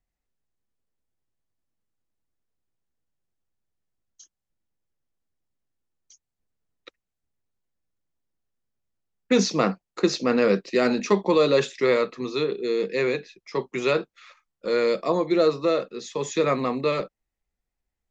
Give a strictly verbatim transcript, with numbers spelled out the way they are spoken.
Kısmen, kısmen evet. Yani çok kolaylaştırıyor hayatımızı. Ee, evet, çok güzel. Ee, ama biraz da sosyal anlamda